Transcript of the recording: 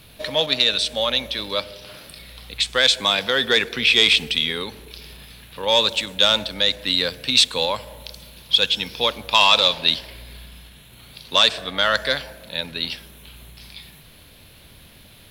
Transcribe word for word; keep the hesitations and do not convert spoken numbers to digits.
Come over here this morning to uh, express my very great appreciation to you for all that you've done to make the uh, Peace Corps such an important part of the life of America and the